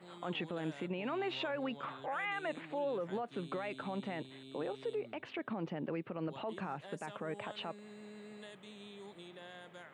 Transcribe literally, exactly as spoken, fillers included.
on Triple M Sydney. And on this show, we cram it full of lots of great content, but we also do extra content that we put on the podcast, The Back Row Catch Up.